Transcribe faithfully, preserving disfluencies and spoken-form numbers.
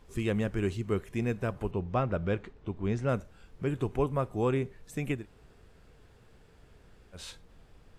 Φύγει μια περιοχή που εκτείνεται από το Bundaberg του Queensland μέχρι το Port Macquarie στην κεντρική.